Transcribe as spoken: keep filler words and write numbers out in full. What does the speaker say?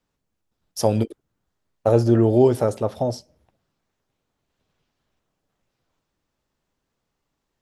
C'est en euros. Ça reste de l'euro et ça reste la France.